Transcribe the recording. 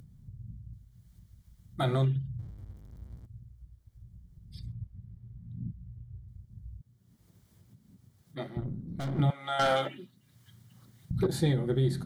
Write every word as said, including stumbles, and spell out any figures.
Ma non... Mhm. Ma non... eh, sì, lo capisco.